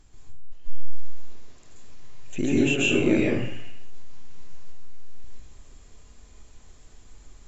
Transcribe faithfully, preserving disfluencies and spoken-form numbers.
фильм живые